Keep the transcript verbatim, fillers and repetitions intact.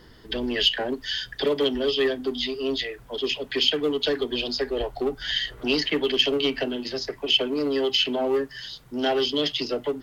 do mieszkań. Problem leży jakby gdzie indziej. Otóż od pierwszego lutego bieżącego roku Miejskie Wodociągi i Kanalizacja w Koszalinie nie otrzymały należności za,